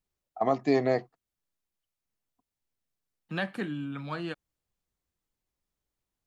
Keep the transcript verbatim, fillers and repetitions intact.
عملت ايه هناك؟ هناك المية